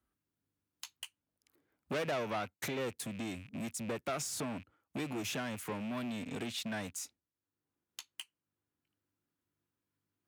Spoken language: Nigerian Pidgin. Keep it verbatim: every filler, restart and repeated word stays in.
weather over clear today with better sun wey go shine from morning reach night.